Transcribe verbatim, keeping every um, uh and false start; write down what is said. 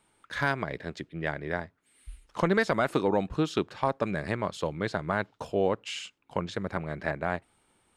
ค่าใหม่ทางจิตวิญญาณนี้ได้คนที่ไม่สามารถฝึกอารมณ์เพื่อสืบทอดตำแหน่งให้เหมาะสมไม่สามารถโค้ชคนที่จะมาทำงานแทนได้